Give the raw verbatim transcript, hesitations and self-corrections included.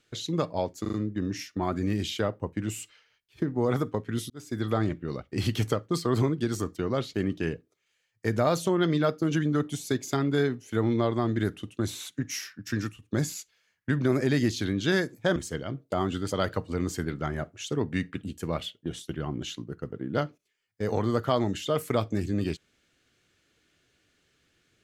Aslında altın, gümüş, madeni eşya, papirüs gibi, bu arada papirüsü de sedirden yapıyorlar. İlk etapta, sonra da onu geri satıyorlar Şenike'ye. E daha sonra milattan önce bin dört yüz seksende firavunlardan biri Tutmes üç, üçüncü Tutmes Lübnan'ı ele geçirince, hem mesela daha önce de saray kapılarını sedirden yapmışlar. O büyük bir itibar gösteriyor anlaşıldığı kadarıyla. E orada da kalmamışlar, Fırat Nehri'ni geç.